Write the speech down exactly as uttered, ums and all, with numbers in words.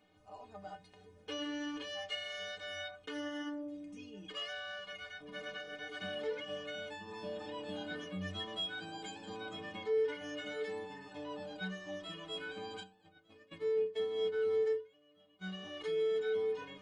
Oh, how about D?